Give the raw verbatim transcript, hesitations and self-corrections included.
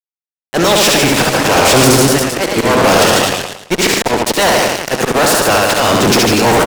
And they'll show you different options and fit your budget. Get your phone today at progressive dot com to join the over